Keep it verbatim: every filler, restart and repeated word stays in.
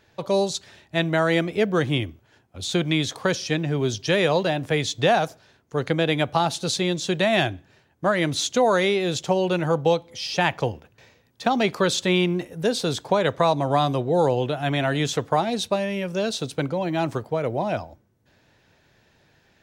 and Mariam Ibrahim, a Sudanese Christian who was jailed and faced death for committing apostasy in Sudan. Mariam's story is told in her book, Shackled. Tell me, Christine, this is quite a problem around the world. I mean, are you surprised by any of this? It's been going on for quite a while.